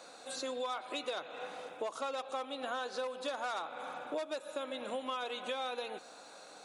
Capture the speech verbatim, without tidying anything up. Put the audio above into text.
نفس واحدة وخلق منها زوجها وبث منهما رجالا